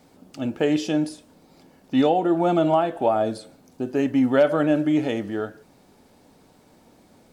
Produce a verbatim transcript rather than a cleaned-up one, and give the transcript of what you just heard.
and patience. The older women likewise, that they be reverent in behavior,